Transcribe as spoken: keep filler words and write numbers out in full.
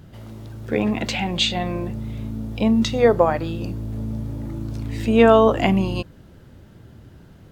Bring attention into your body. Feel any